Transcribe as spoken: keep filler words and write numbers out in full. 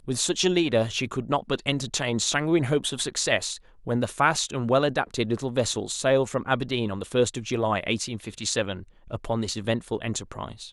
With such a leader, she could not but entertain sanguine hopes of success when the fast and well-adapted little vessel sailed from Aberdeen on the first of July eighteen fifty-seven upon this eventful enterprise.